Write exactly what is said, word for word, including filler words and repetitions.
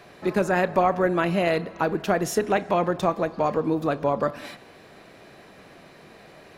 Because I had Barbara in my head, I would try to sit like Barbara, talk like Barbara, move like Barbara.